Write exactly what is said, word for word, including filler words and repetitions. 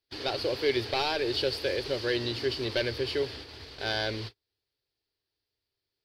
that sort of food is bad, it's just that it's not very nutritionally beneficial. Um,